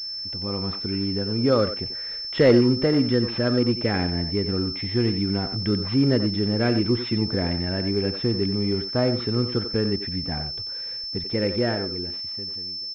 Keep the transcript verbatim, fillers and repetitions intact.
Paolo Mastroianni da New York. C'è l'intelligence americana dietro all'uccisione di una dozzina di generali russi in Ucraina. La rivelazione del New York Times non sorprende più di tanto, perché era chiaro che l'assistenza militare